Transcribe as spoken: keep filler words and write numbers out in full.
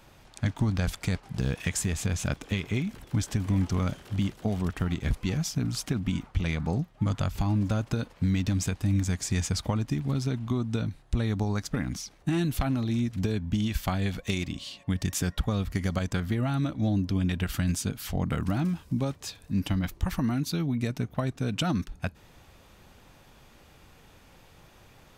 I could have kept the X E S S at A A. We're still going to uh, be over thirty F P S. It will still be playable, but I found that uh, medium settings X E S S quality was a good uh, playable experience. And finally, the B five eighty. With its uh, twelve gigabyte of V RAM, won't do any difference for the RAM, but in terms of performance, uh, we get uh, quite a jump. At